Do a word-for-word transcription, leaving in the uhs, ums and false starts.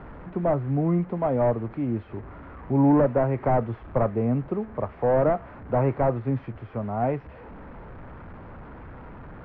muito, mas muito maior do que isso. O Lula dá recados para dentro, para fora, dá recados institucionais,